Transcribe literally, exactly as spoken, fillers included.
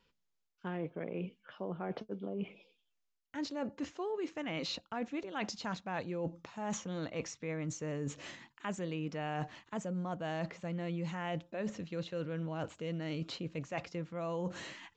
I agree wholeheartedly. Angela, before we finish, I'd really like to chat about your personal experiences as a leader, as a mother, because I know you had both of your children whilst in a chief executive role.